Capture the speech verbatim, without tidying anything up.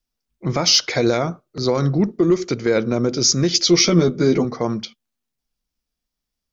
Waschkeller sollen gut belüftet werden, damit es nicht zu Schimmelbildung kommt.